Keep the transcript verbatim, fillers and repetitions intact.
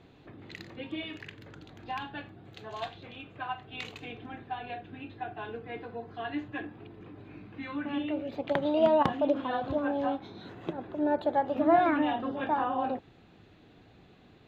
देखिए, जहाँ तक नवाज शरीफ साहब के स्टेटमेंट का या ट्वीट का ताल्लुक है तो वो खालिस्तन प्योरली आपको दिखा रही हूँ, अपना छोटा दिख रहा है।